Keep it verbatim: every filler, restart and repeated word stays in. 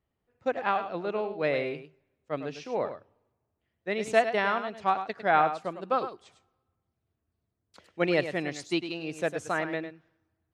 put out a little way from the shore. Then he sat down and taught the crowds from the boat. When he had finished speaking, he said to Simon,